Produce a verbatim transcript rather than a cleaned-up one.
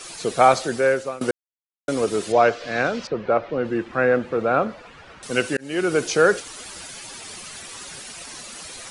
So Pastor Dave's on vacation with his wife, Ann, so definitely be praying for them. And if you're new to the church,